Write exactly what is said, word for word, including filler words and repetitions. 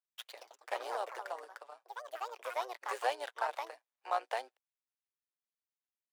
Камила Абдыкалыкова. Дизайнер карты. Монтань.